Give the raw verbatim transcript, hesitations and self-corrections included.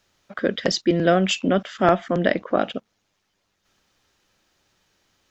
A rocket has been launched not far from the equator.